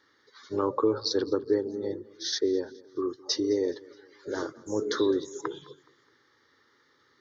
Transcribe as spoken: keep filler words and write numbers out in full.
Nuko Zerubabeli mwene Sheyalutiyeli na mutuyi